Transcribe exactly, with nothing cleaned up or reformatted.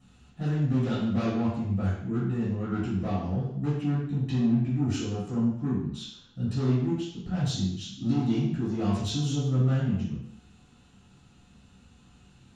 Having begun by walking backward in order to bow, Richard continued to do so from prudence until he reached the passage leading to the offices of the management.